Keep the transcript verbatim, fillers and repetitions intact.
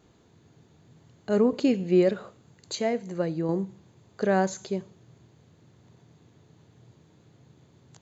руки вверх чай вдвоем краски